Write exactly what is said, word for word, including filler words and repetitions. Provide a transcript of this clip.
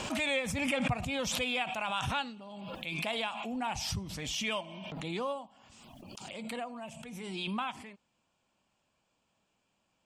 No quiere decir que el partido esté ya trabajando en que haya una sucesión, porque yo he creado una especie de imagen